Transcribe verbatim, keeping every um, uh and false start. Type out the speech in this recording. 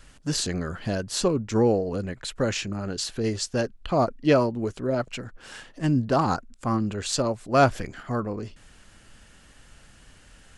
The singer had so droll an expression on his face that Tot yelled with rapture, and Dot found herself laughing heartily.